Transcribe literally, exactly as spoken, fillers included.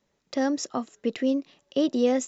terms of between eight years